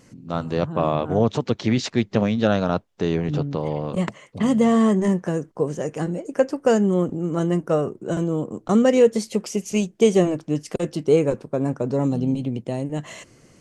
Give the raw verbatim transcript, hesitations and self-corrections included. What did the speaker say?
なんでやっぱもうちょっと厳しく言ってもいいんじゃないかなっていうふうにちょっうん、いと、や、たうん、だ、なんか、こうさ、アメリカとかの、まあなんか、あの、あんまり私直接行ってじゃなくて、どっちかっていうと映画とかなんかドラマで見うん、るみたいな